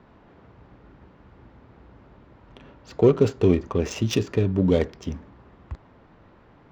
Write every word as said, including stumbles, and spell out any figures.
Сколько стоит классическая Bugatti?